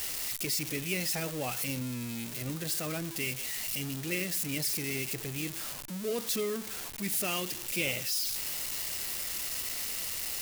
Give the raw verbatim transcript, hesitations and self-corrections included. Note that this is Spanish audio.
que si pedías agua en, en un restaurante en inglés tenías que, que pedir water without gas.